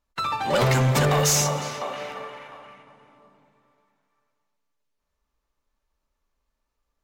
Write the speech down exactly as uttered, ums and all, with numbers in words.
Welcome to us.